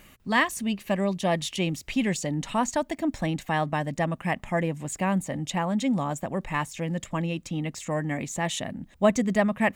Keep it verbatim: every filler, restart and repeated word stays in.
Last week, federal judge James Peterson tossed out the complaint filed by the Democrat Party of Wisconsin challenging laws that were passed during the twenty eighteen extraordinary session. What did the Democrat